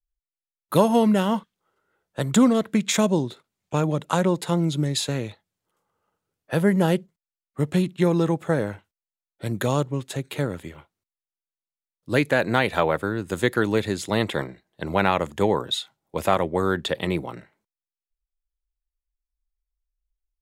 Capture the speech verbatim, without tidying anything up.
Go home now, and do not be troubled by what idle tongues may say. Every night repeat your little prayer, and God will take care of you." Late that night, however, the vicar lit his lantern and went out of doors without a word to anyone.